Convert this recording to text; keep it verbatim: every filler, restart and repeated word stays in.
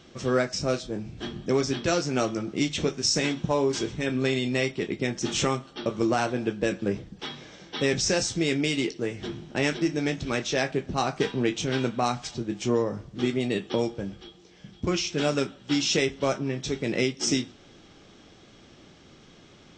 of her ex-husband. There was a dozen of them, each with the same pose of him leaning naked against the trunk of a lavender Bentley. They obsessed me immediately. I emptied them into my jacket pocket and returned the box to the drawer, leaving it open. Pushed another V-shaped button and took an eight-seat